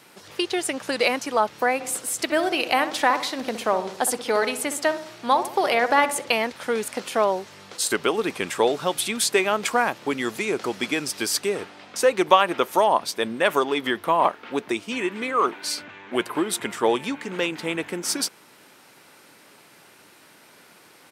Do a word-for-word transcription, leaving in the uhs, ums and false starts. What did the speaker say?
Features include anti-lock brakes, stability and traction control, a security system, multiple airbags, and cruise control. Stability control helps you stay on track when your vehicle begins to skid. Say goodbye to the frost and never leave your car with the heated mirrors. With cruise control, you can maintain a consistent